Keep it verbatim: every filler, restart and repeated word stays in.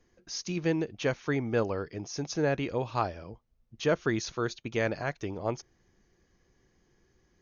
Stephen Jeffrey Miller in Cincinnati, Ohio, Jeffries first began acting on